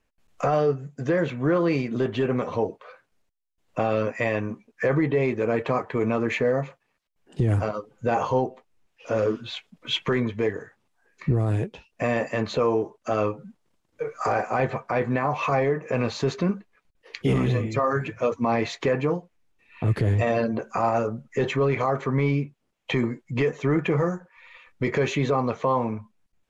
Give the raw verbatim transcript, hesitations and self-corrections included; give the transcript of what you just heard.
Uh, there's really legitimate hope. Uh, and every day that I talk to another sheriff, yeah, uh, that hope uh, sp- springs bigger. Right. And, and so uh, I, I've I've now hired an assistant Yay. who's in charge of my schedule. Okay. And uh, it's really hard for me to get through to her because she's on the phone